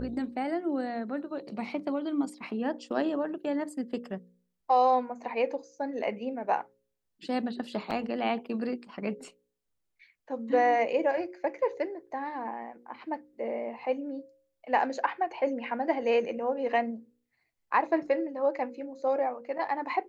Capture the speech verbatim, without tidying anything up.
جدا فعلا. وبرضه ب- بحس برضه المسرحيات شويه برضه فيها نفس الفكره. اه، مسرحيات خصوصا القديمة بقى. شايف ما شافش حاجه، العيال كبرت، الحاجات دي. طب آه، ايه رأيك؟ فاكرة الفيلم بتاع احمد آه، حلمي؟ لا، مش احمد حلمي، حمادة هلال اللي هو بيغني. عارفة الفيلم اللي هو كان فيه مصارع وكده؟ انا بحب